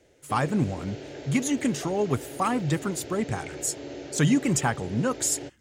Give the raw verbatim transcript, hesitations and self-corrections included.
five in one gives you control with five different spray patterns, so you can tackle nooks,